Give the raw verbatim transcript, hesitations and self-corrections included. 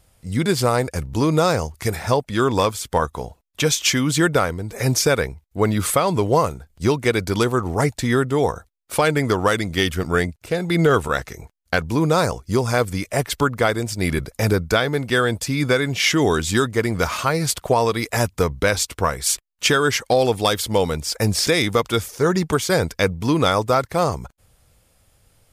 U Design at Blue Nile can help your love sparkle. Just choose your diamond and setting. When you've found the one, you'll get it delivered right to your door. Finding the right engagement ring can be nerve-wracking. At Blue Nile, you'll have the expert guidance needed and a diamond guarantee that ensures you're getting the highest quality at the best price. Cherish all of life's moments and save up to thirty percent at Blue Nile dot com.